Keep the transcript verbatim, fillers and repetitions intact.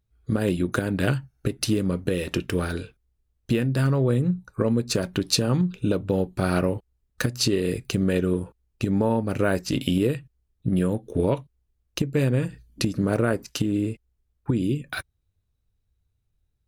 ma i Uganda pe tye maber tutwal. Pien dano weng romo cato cam labongo paro ka ce kimedo gimo marac i iye nyo kwok ki bene tic marac ki wi